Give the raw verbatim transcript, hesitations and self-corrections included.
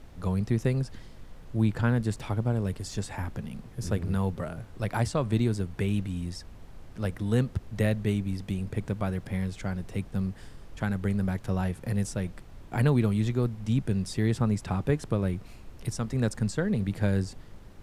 going through things, we kind of just talk about it like it's just happening. It's mm-hmm. like, no, bruh. Like, I saw videos of babies, like limp, dead babies being picked up by their parents, trying to take them, trying to bring them back to life. And it's like, I know we don't usually go deep and serious on these topics, but like, it's something that's concerning because